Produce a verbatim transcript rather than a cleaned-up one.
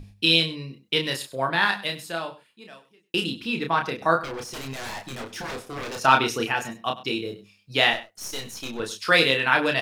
in in this format. And so, you know, his A D P, Devontae Parker, was sitting there at, you know, two oh four. This obviously hasn't updated yet since he was traded. And I went